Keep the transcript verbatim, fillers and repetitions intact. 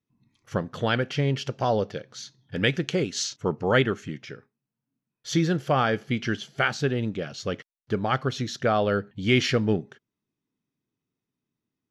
from climate change to politics, and make the case for a brighter future. Season five features fascinating guests like democracy scholar Yesha Mounk.